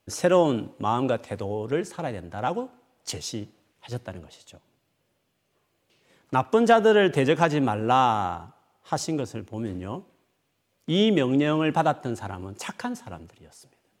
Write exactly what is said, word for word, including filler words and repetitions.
새로운 마음과 태도를 살아야 된다라고 제시하셨다는 것이죠. 나쁜 자들을 대적하지 말라 하신 것을 보면요, 이 명령을 받았던 사람은 착한 사람들이었습니다.